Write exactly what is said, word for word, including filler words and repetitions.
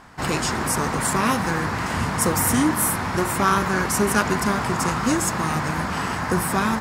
So the father, so since the father, since I've been talking to his father, the father